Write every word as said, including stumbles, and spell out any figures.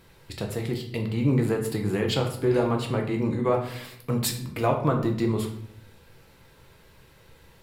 tatsächlich entgegengesetzte Gesellschaftsbilder manchmal gegenüber. Und glaubt man den Demos